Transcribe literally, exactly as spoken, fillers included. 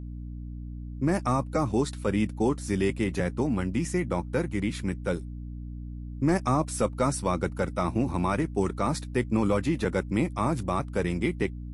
मैं आपका होस्ट फरीदकोट जिले के जैतो मंडी से डॉक्टर गिरीश मित्तल। मैं आप सबका स्वागत करता हूं हमारे पॉडकास्ट टेक्नोलॉजी जगत में। आज बात करेंगे टेक